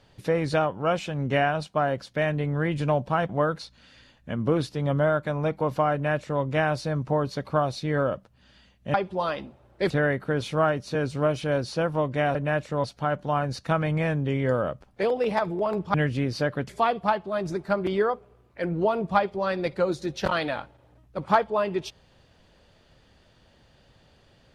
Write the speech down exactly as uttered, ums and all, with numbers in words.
Phase out Russian gas by expanding regional pipeworks and boosting American liquefied natural gas imports across Europe. And pipeline. Secretary Chris Wright says Russia has several gas and natural pipelines coming into Europe. They only have one pipeline. Energy Secretary. Five pipelines that come to Europe and one pipeline that goes to China. The pipeline to China.